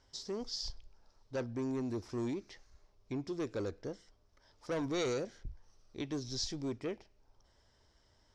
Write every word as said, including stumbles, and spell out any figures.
things that bring in the fluid into the collector, from where it is distributed